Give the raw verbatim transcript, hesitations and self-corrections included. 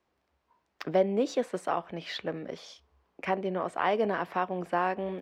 Wenn nicht, ist es auch nicht schlimm. Ich kann dir nur aus eigener Erfahrung sagen,